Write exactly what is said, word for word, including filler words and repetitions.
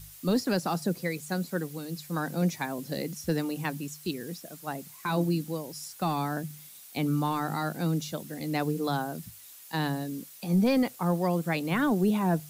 most of us also carry some sort of wounds from our own childhood. So then we have these fears of like how we will scar and mar our own children that we love. Um, and then our world right now, we have